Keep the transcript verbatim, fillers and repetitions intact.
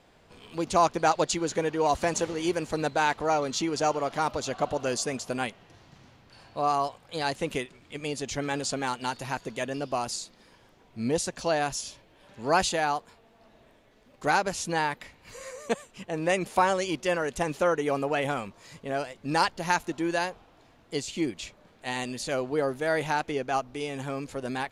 we talked about what she was going to do offensively, even from the back row, and she was able to accomplish a couple of those things tonight. Well, yeah, I think it, it means a tremendous amount not to have to get in the bus, miss a class, rush out, grab a snack, and then finally eat dinner at ten thirty on the way home. You know, not to have to do that is huge. And so we are very happy about being home for the M A C